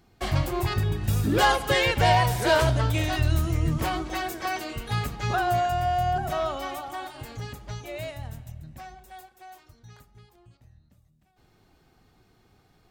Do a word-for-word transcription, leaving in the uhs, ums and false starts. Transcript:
Love me better than you. Oh, yeah.